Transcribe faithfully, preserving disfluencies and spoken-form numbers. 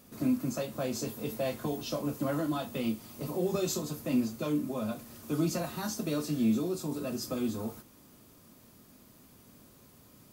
can, can take place if, if they're caught shoplifting, whatever it might be. If all those sorts of things don't work, the retailer has to be able to use all the tools at their disposal